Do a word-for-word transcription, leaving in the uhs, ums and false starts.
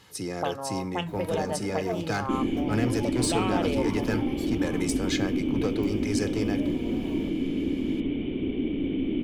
című konferenciája után a Nemzeti Közszolgálati Egyetem Kiberbiztonsági Kutatóintézetének